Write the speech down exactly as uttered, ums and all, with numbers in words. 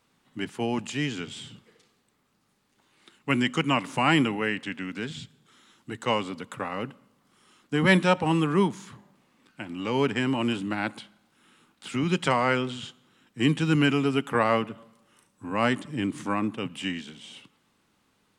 before Jesus. When they could not find a way to do this because of the crowd, they went up on the roof and lowered him on his mat through the tiles into the middle of the crowd, right in front of Jesus.